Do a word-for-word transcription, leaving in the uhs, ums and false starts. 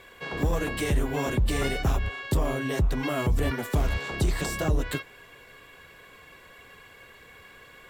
Water get it, water get it up. Туалет, мое время факт. Тихо стало как